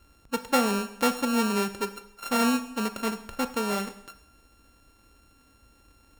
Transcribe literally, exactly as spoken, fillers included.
The plane, thus illuminated, shines in a kind of purple light.